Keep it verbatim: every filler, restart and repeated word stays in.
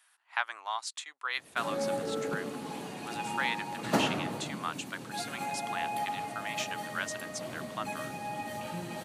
having lost two brave fellows of his troop, was afraid of diminishing it too much by pursuing his plan to get information of the residence of their plunderer.